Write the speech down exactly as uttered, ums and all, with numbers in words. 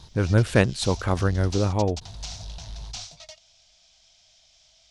There was no fence or covering over the hole.